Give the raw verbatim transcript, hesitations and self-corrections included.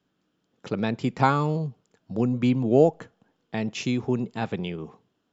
Clementi Town Moonbeam Walk and Chee Hoon Avenue